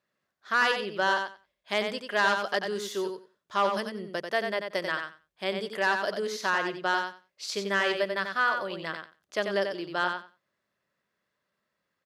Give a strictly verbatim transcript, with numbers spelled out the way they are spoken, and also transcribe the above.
ꯍꯥꯏꯔꯤꯕ ꯍꯦꯟꯗꯤꯀ꯭ꯔꯥꯐ ꯑꯗꯨꯁꯨ ꯐꯥꯎꯍꯟꯕꯇ ꯅꯠꯇꯅ ꯍꯦꯟꯗꯤꯀ꯭ꯔꯥꯐ ꯑꯗꯨ ꯁꯥꯔꯤꯕ ꯁꯤꯟꯅꯥꯏꯕ ꯅꯍꯥ ꯑꯣꯏꯅ ꯆꯪꯂꯛꯂꯤꯕ